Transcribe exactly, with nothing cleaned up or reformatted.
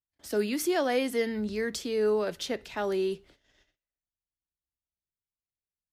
So U C L A is in year two of Chip Kelly.